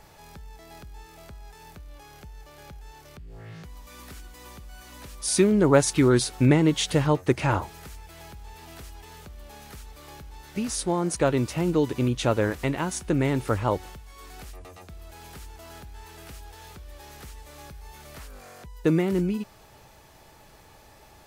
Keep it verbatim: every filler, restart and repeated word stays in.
Soon the rescuers managed to help the cow. These swans got entangled in each other and asked the man for help. The man immediately